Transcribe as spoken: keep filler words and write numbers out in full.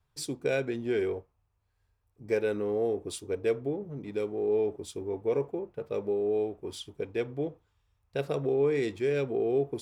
sukaɓe joyo gadanowo ko suka debbo ɗiɗaɓowo ko suka gorko tataɓowo ko suka debbo tataɓowo e joyaɓowo ko